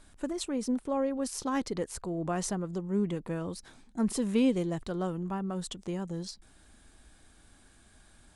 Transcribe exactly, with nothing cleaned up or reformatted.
For this reason Florrie was slighted at school by some of the ruder girls, and severely left alone by most of the others.